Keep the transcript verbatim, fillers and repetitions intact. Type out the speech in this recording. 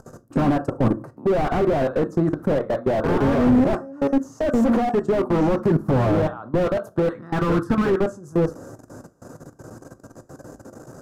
Try not to funk. Yeah, I got it. It's he's a prick. I got it. Uh, it's, that's the kind of joke we're looking for. Yeah, no, that's big. And when somebody listens to this